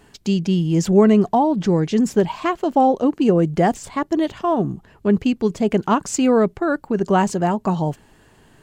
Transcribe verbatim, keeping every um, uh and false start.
D D is warning all Georgians that half of all opioid deaths happen at home when people take an oxy or a perk with a glass of alcohol.